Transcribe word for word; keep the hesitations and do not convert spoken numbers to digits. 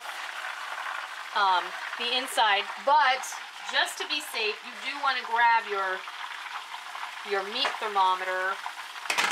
um, the inside, but just to be safe, you do want to grab your, your meat thermometer